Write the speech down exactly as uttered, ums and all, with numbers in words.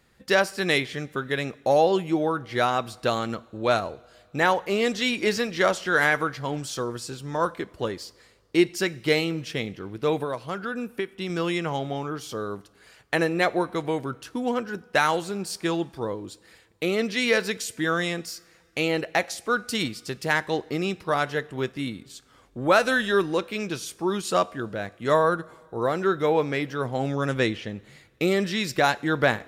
destination for getting all your jobs done well. Now, Angie isn't just your average home services marketplace. It's a game changer with over one hundred fifty million homeowners served and a network of over two hundred thousand skilled pros. Angie has experience and expertise to tackle any project with ease. Whether you're looking to spruce up your backyard or undergo a major home renovation, Angie's got your back.